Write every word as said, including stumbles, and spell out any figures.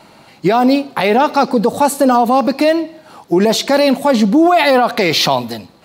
يعني عێراقا ku dixwastin ava bikin û leşkerên xwe ji bo wê Iraqê şandin.